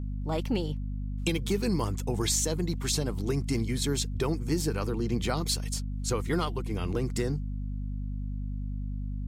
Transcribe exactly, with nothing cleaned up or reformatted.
like me. In a given month, over seventy percent of LinkedIn users don't visit other leading job sites. So if you're not looking on LinkedIn,